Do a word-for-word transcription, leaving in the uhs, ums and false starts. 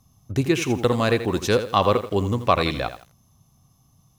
അധിക ഷൂട്ടർമാരെക്കുറിച്ച് അവർ ഒന്നും പറയില്ല.